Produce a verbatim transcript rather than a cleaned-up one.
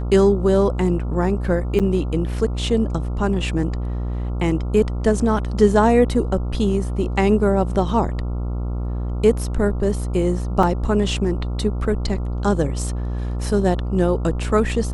ill will and rancor in the infliction of punishment, and it does not desire to appease the anger of the heart. Its purpose is by punishment to protect others, so that no atrocious